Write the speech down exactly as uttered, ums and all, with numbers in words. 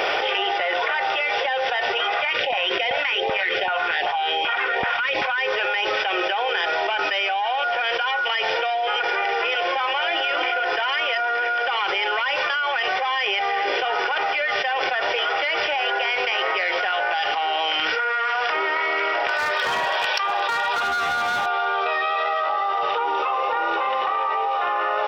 She says, cut yourself a piece of cake and make yourself at home. I tried to make some donuts, but they all turned out like stone. In summer, you should diet. Start in right now and try it. So cut yourself a piece of cake and make yourself at home.